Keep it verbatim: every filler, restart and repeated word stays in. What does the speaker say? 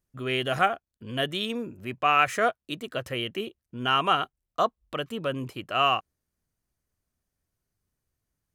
ग्वेदः नदीं विपाश इति कथयति, नाम अप्रतिबन्धिता।